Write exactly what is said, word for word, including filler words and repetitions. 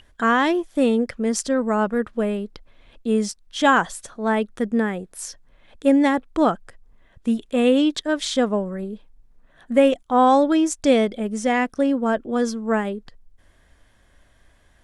I think Mister Robert Waite is just like the knights in that book, The Age of Chivalry. They always did exactly what was right.